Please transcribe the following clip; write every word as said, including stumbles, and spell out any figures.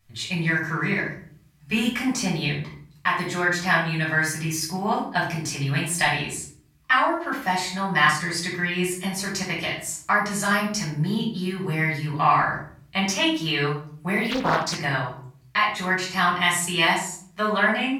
in your career. Be continued at the Georgetown University School of Continuing Studies. Our professional master's degrees and certificates are designed to meet you where you are and take you where you want to go. At Georgetown S C S, the learning